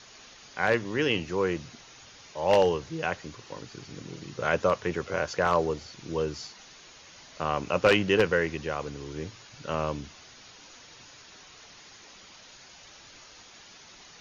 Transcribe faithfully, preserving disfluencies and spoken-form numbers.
I really enjoyed all of the acting performances in the movie, but I thought Pedro Pascal was was um, I thought he did a very good job in the movie. Um,